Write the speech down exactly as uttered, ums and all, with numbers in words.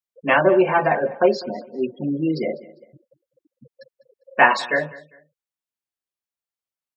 Now that we have that replacement, we can use it faster,